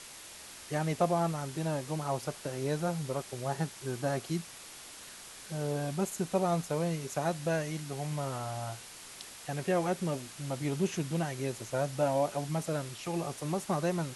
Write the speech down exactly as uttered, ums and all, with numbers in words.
يعني طبعا عندنا جمعة وسبت أجازة، ده رقم واحد ده أكيد. آه، بس طبعا ثواني ساعات بقى إيه اللي هم، يعني في أوقات ما ما بيرضوش يدونا أجازة ساعات بقى، أو أو مثلا الشغل، أصل المصنع دايما